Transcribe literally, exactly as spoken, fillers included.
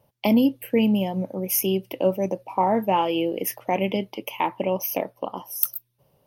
Any premium received over the par value is credited to capital surplus.